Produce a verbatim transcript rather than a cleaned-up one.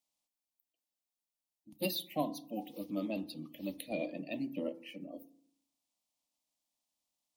This transport of momentum can occur in any direction of